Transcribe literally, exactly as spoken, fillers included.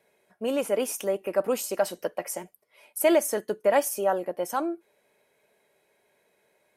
Millise ristlõikega brussi kasutatakse? Sellest sõltub terrassijalgade samm